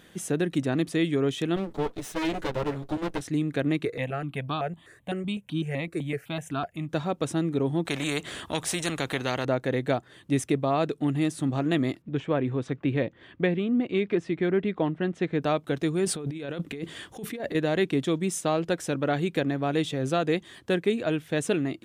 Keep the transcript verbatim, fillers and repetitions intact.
सदर की जानिब से यरूशलेम को इसराइल का दारुल हुकूमत तस्लीम करने के ऐलान के बाद तनबीह की है कि ये फ़ैसला इंतहा पसंद ग्रोहों के लिए ऑक्सीजन का किरदार अदा करेगा, जिसके बाद उन्हें संभालने में दुश्वारी हो सकती है। बहरीन में एक सिक्योरिटी कॉन्फ्रेंस से खिताब करते हुए सऊदी अरब के खुफिया इदारे के चौबीस साल तक सरबराही करने वाले शहजादे तरकी अल फैसल ने